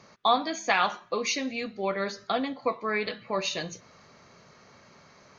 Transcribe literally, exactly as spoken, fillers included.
On the south, Ocean View borders unincorporated portions